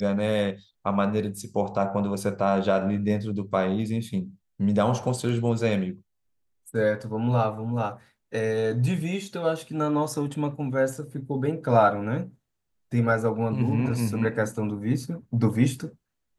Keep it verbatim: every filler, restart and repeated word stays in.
né? A maneira de se portar quando você está já ali dentro do país, enfim. Me dá uns conselhos bons aí, amigo. Certo, vamos lá, vamos lá. É, de vista, eu acho que na nossa última conversa ficou bem claro, né? Tem mais alguma Uhum, dúvida sobre a uhum. questão do vício, do visto?